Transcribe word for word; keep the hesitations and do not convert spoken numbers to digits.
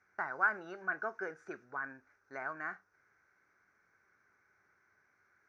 แต่ว่านี้มันก็เกินสิบวันแล้วนะ